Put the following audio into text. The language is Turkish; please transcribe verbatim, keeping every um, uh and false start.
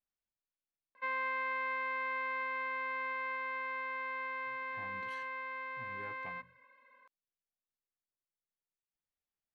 Tamamdır. Onu bir at bana.